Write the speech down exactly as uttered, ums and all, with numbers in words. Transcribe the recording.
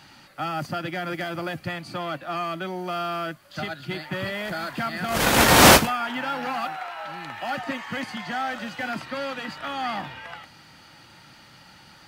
Uh, so they're going to, they go to the left-hand side. Oh, little uh, chip kick there. Comes down. off the blow. You know what? Mm. I think Chrissy Jones is going to score this. Oh.